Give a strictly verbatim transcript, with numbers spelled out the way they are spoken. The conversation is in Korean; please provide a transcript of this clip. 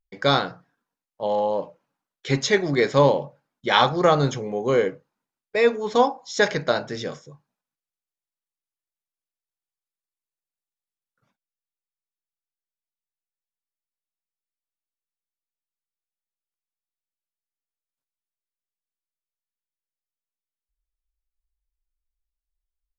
그러니까 어, 개최국에서 야구라는 종목을 빼고서 시작했다는 뜻이었어.